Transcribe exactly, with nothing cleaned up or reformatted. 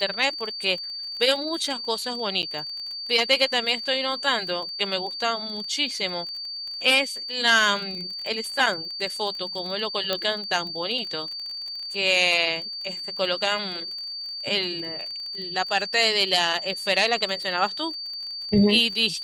internet porque veo muchas cosas bonitas. Fíjate que también estoy notando que me gusta muchísimo es la, mm, el stand de foto, como lo colocan tan bonito, que este, colocan el, la parte de la esfera de la que mencionabas tú Ujú. y dis-